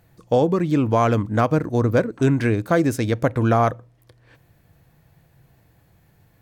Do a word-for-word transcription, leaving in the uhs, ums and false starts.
ஆபரியில் வாழும் நபர் ஒருவர் இன்று கைது செய்யப்பட்டுள்ளார்.